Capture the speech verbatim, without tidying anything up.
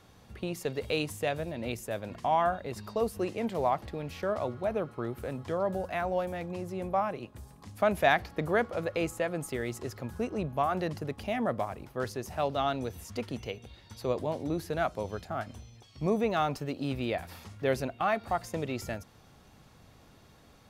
piece of the A seven and A seven R is closely interlocked to ensure a weatherproof and durable alloy magnesium body. Fun fact, the grip of the A seven series is completely bonded to the camera body versus held on with sticky tape, so it won't loosen up over time. Moving on to the E V F, there's an eye proximity sensor